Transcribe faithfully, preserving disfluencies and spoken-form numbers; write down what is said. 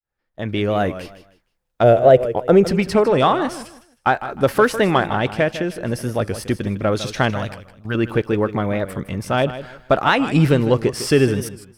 and be like, uh, like, I mean, to be totally honest, I, I, the first thing my eye catches, and this is like a stupid thing, but I was just trying to like really quickly work my way up from inside, but I even look at citizens